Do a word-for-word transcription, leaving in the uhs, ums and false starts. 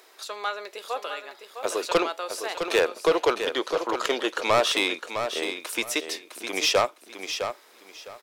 עכשיו מה זה מתיחות רגע? אז קודם כל בדיוק, אנחנו לוקחים רקמה שהיא קפיצית, גמישה,